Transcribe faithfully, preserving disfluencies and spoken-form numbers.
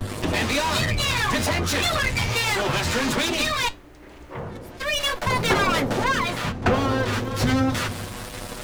And beyond! Detention! Sylvester's meeting! Three new Pokemon plus